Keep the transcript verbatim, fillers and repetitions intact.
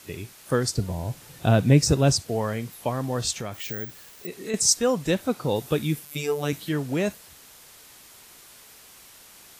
first of all. Uh, makes it less boring, far more structured. It, it's still difficult, but you feel like you're with